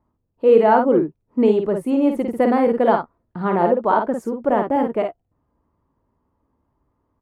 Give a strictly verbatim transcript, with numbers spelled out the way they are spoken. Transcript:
ஹே ராகுல், நீ இப்ப சீனியர் சிட்டிசனா இருக்கலாம், ஆனாலும் பார்க்க சூப்பரா தான் இருக்க.